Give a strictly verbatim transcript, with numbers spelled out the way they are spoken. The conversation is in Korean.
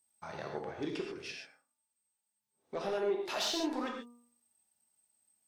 아, 야곱아 이렇게 부르셔요. 하나님이 다시는 부르